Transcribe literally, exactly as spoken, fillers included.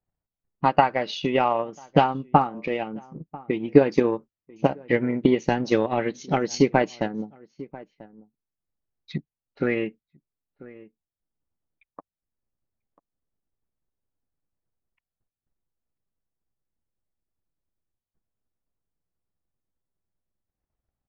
它大概需要三磅这样子，就一个就三人民币三九二十七二十七块钱呢。二十七块钱呢。就对对。